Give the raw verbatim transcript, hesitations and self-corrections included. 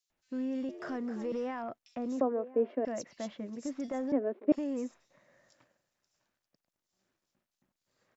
really convey out any form of facial expression because it doesn't have a face.